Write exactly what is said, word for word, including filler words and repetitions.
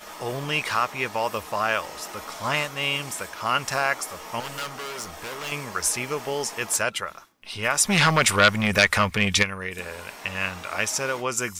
only copy of all the files, the client names, the contacts, the phone numbers, billing, receivables, et cetera. He asked me how much revenue that company generated, and I said it was exactly